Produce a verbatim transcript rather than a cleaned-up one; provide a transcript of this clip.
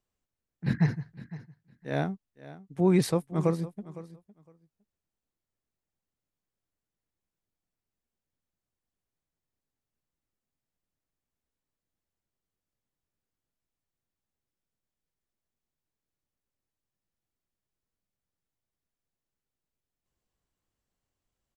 Ya, ya. Ubisoft, mejor dicho. Mejor dicho.